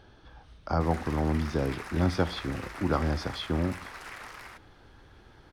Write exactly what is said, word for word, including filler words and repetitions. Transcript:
avant que l'on envisage l'insertion ou la réinsertion.